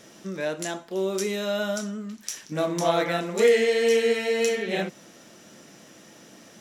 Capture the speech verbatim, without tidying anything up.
Werden erprobieren, noch morgen William.